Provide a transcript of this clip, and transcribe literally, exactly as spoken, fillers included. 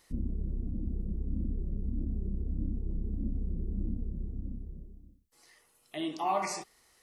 And in August